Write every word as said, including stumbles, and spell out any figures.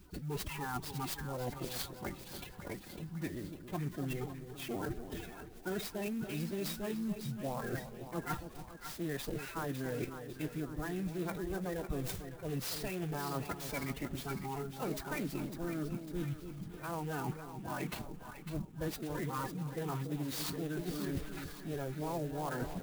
mishaps, misworks, like, like, coming from you. Sure. First thing, easiest thing, water. Okay. Seriously, hydrate. If your brain's you're made up of an insane amount of like seventy-two percent water. Oh, it's crazy. We're, we're, I don't know, like, basically we're not venom. We can spit it through, you know, we're all water.